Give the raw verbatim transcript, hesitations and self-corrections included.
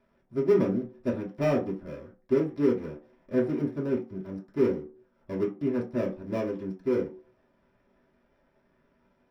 The woman that had guarded her gave Deirdre every information and skill of which she herself had knowledge and skill.